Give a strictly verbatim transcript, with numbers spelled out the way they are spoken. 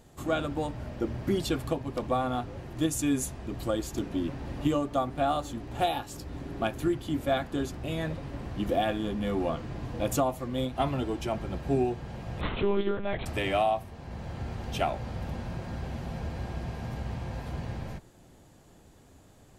incredible. The beach of Copacabana, this is the place to be. Hihoutan Palace, you passed my three key factors and you've added a new one. That's all for me. I'm gonna go jump in the pool. Enjoy your next day off. Ciao.